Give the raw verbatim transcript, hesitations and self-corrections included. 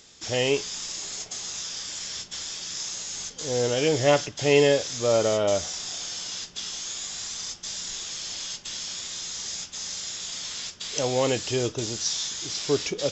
paint. And I didn't have to paint it, but uh, I wanted to because it's it's for a